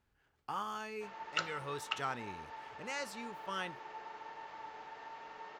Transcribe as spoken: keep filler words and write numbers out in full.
I am your host, Johnny, and as you find